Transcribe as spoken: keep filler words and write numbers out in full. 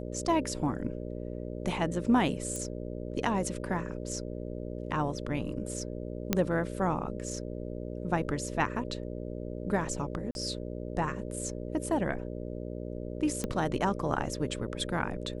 stag's horn, the heads of mice, the eyes of crabs, owl's brains, liver of frogs, viper's fat, grasshoppers, bats, et cetera. These supplied the alkalis which were prescribed.